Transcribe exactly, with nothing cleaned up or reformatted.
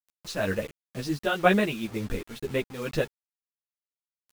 Saturday, as is done by many evening papers that make no attempt